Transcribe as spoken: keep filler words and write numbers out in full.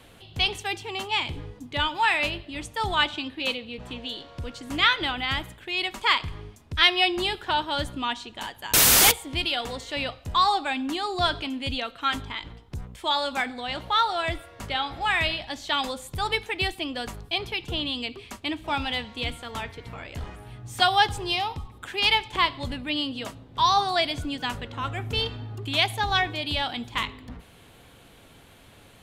Thanks for tuning in. Don't worry, you're still watching Creative U T V, which is now known as Creative Tech. I'm your new co-host, Moshi Gaza. This video will show you all of our new look and video content. To all of our loyal followers, don't worry, Ashan will still be producing those entertaining and informative D S L R tutorials. So what's new? Creative Tech will be bringing you all the latest news on photography, D S L R video, and tech.